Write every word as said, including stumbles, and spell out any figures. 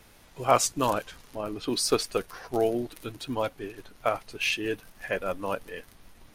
Last night my little sister crawled into my bed after she'd had a nightmare.